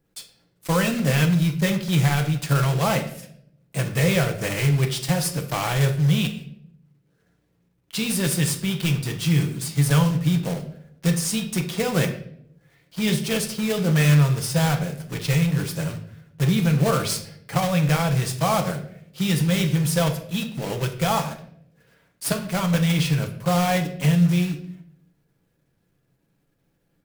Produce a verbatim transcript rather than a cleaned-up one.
For in them ye think ye have eternal life, and they are they which testify of me. Jesus is speaking to Jews, his own people, that seek to kill him. He has just healed a man on the Sabbath, which angers them, but even worse, calling God his Father, he has made himself equal with God. Some combination of pride, envy,